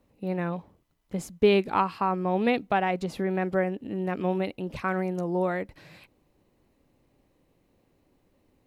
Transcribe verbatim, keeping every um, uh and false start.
you know, this big aha moment, but I just remember in, in that moment encountering the Lord.